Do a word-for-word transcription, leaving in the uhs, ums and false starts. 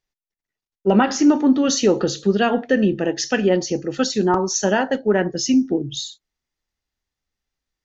La màxima puntuació que es podrà obtenir per experiència professional serà de quaranta-cinc punts.